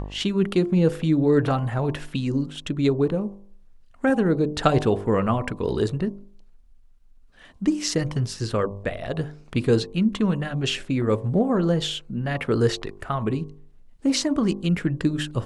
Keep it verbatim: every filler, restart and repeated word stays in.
she would give me a few words on how it feels to be a widow. Rather a good title for an article, isn't it? These sentences are bad because into an atmosphere of more or less naturalistic comedy, they simply introduce a